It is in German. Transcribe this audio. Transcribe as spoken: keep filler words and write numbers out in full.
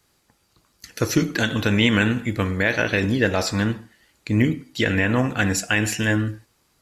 Verfügt ein Unternehmen über mehrere Niederlassungen, genügt die Ernennung eines einzelnen